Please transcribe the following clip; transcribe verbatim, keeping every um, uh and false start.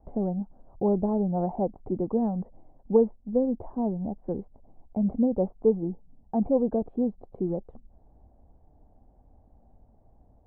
tiptoeing or bowing our heads to the ground was very tiring at first, and made us dizzy until we got used to it.